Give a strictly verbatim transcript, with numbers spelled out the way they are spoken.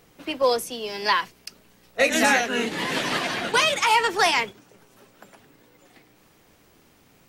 People will see you and laugh. Exactly. Wait, I have a plan.